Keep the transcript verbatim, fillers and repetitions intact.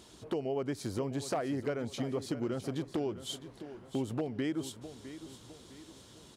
tomou a decisão de sair garantindo a segurança de todos. Os bombeiros